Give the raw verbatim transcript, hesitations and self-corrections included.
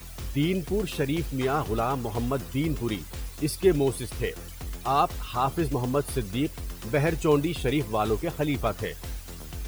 दीनपुर शरीफ मियाँ गुलाम मोहम्मद दीनपुरी इसके मोसिस थे। आप हाफिज मोहम्मद सिद्दीक बहरचोंडी शरीफ वालों के खलीफा थे।